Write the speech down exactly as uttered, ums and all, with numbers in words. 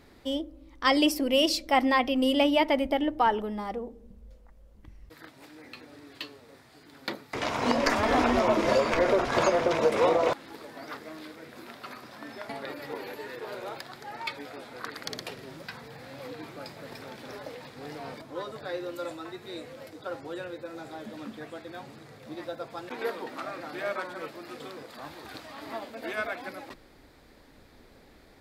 అల్లి సురేష్, కర్నాటి నీలయ్య తదితరులు పాల్గొన్నారు. రోజుకు ఐదు వందల మందికి ఇక్కడ భోజన వితరణ కార్యక్రమం చేపట్టినాం. ఇది గత పన్నెండు